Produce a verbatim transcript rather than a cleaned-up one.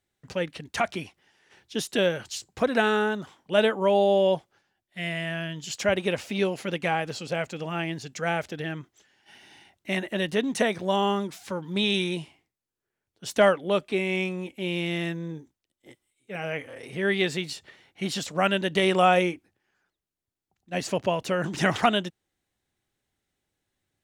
played Kentucky. Just to just put it on, let it roll, and just try to get a feel for the guy. This was after the Lions had drafted him. And and it didn't take long for me to start looking in, you know, here he is. He's he's just running to daylight. Nice football term. They're running to